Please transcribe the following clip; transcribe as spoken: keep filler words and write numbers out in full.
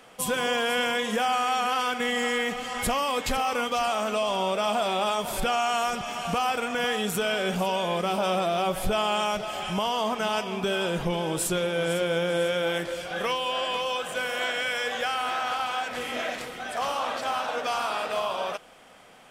یعنی تا کربلا رفتن، بر نیزه ها رفتن مانند حسین. روزه یعنی تا کربلا